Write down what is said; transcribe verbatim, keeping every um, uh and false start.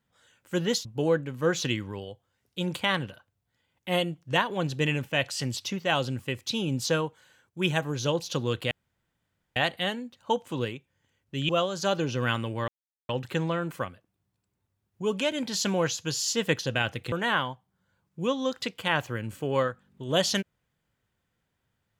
for this board diversity rule in Canada. And that one's been in effect since two thousand fifteen, so we have results to look at, and hopefully, the U S as well as others around the world can learn from it. We'll get into some more specifics about the case. For now, we'll look to Catherine for lesson